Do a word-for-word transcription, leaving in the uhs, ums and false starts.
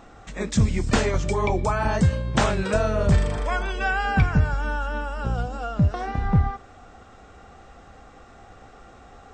And to you players worldwide, one love. One love.